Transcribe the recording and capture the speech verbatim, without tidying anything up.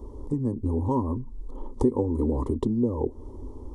They meant no harm. They only wanted to know.